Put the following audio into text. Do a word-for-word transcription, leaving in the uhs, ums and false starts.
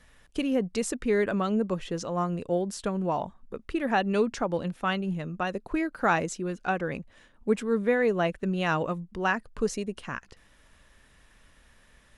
Kitty had disappeared among the bushes along the old stone wall, but Peter had no trouble in finding him by the queer cries he was uttering, which were very like the meow of Black Pussy the cat.